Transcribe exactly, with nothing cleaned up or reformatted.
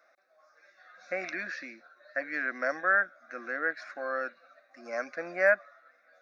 Hey Lucy, have you remembered the lyrics for the anthem yet?